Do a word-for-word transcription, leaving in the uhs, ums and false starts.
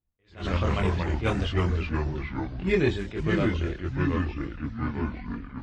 La mejor manifestación de su amor. ¿Quién es el que pueda